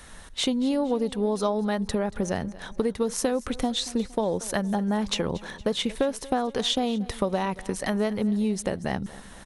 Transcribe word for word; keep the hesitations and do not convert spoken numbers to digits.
She knew what it was all meant to represent, but it was so pretentiously false and unnatural that she first felt ashamed for the actors and then amused at them.